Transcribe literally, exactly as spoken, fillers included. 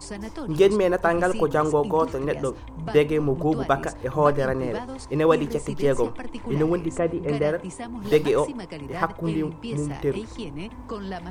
ngeen me natangal ko jango goto neddo bege mo gobu baka e hoodere nere ene wadi cetti jeegom ene wondi kadi e der bege o e hakkunde mum teru